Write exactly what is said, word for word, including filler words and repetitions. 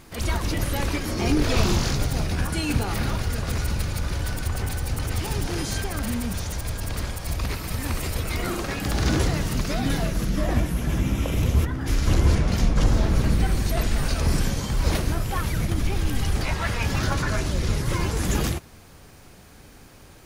Adaptive circuits engaged. D.Va. Helden sterben nicht.